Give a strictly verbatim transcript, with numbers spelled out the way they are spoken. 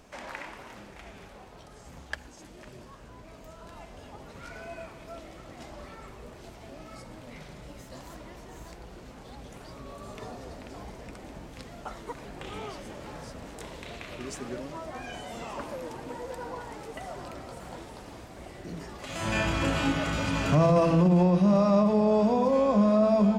Aloha, oh,